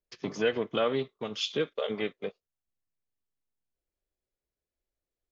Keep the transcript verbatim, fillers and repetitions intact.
Richtig, sehr gut, Lavi. Man stirbt angeblich.